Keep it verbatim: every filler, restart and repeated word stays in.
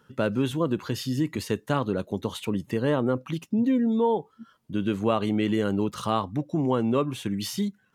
Pas besoin de préciser que cet art de la contorsion littéraire n'implique nullement de devoir y mêler un autre art beaucoup moins noble, celui-ci,